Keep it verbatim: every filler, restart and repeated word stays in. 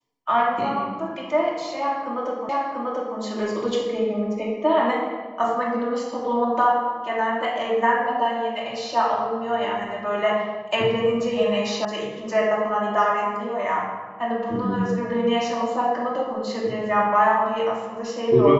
Aynı zamanda bir de şey hakkında da şey hakkında da konuşabiliriz. O da çok ilgimi çekti. Hani aslında günümüz toplumunda genelde evlenmeden yeni eşya alınmıyor ya. Hani böyle evlenince yeni eşya, işte ikinci elde falan idare ediliyor ya. Hani bunun özgürlüğünü yaşaması hakkında da konuşabiliriz. Yani bayağı bir aslında şey bir olay.